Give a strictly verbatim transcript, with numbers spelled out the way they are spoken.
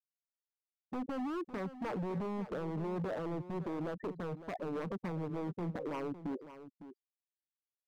We can use for smart buildings and renewable energy to leverage transport and water conservation technologies.